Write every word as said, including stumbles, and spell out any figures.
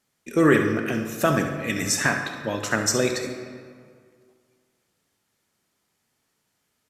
Urim and Thummim in his hat while translating.